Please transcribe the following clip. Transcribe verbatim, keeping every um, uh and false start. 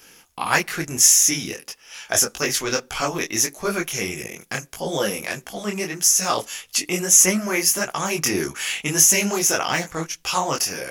I couldn't see it as a place where the poet is equivocating and pulling and pulling it himself in the same ways that I do, in the same ways that I approach politics.